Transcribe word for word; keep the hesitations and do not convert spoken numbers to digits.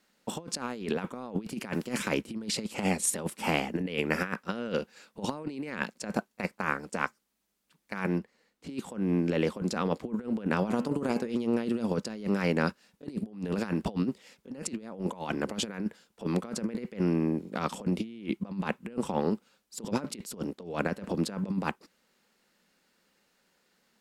เข้าใจแล้วก็วิธีการแก้ไขที่ไม่ใช่แค่เซลฟ์แคร์นั่นเองนะฮะเออหัวข้อนี้เนี่ยจะแตกต่างจากการที่คนหลายๆคนจะเอามาพูดเรื่องเบิร์นเอาท์ว่าเราต้องดูแลตัวเองยังไงดูแลหัวใจยังไงนะเป็นอีกมุมหนึ่งแล้วกันผมเป็นนักจิตวิทยาองค์กรนะเพราะฉะนั้นผมก็จะไม่ได้เป็นคนที่บำบัดเรื่องของสุขภาพจิตส่วนตัวนะแต่ผมจะบำบัด